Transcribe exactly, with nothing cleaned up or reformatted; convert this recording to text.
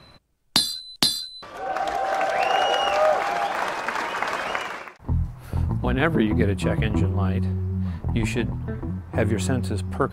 Whenever you get a check engine light, you should have your senses perk